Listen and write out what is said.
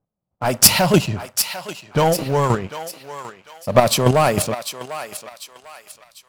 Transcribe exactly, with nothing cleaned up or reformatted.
I tell you, I tell you, don't worry, don't worry about your life, about your life, about your life, about your life.